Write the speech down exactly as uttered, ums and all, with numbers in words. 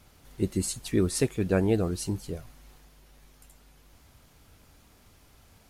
était situé au siècle dernier dans le cimetière.